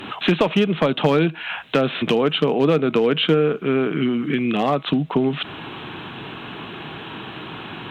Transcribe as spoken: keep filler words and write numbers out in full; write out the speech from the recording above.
Es ist auf jeden Fall toll, dass ein Deutscher oder eine Deutsche äh, in naher Zukunft